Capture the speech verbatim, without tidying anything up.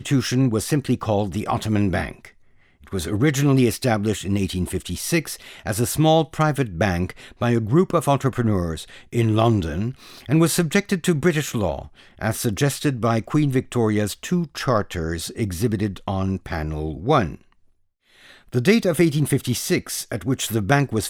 institution was simply called the Ottoman Bank. It was originally established in eighteen fifty-six as a small private bank by a group of entrepreneurs in London and was subjected to British law, as suggested by Queen Victoria's two charters exhibited on panel one. The date of eighteen fifty-six, at which the bank was